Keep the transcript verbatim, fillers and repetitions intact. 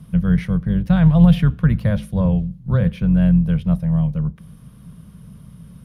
in a very short period of time, unless you're pretty cash flow rich, and then there's nothing wrong with it.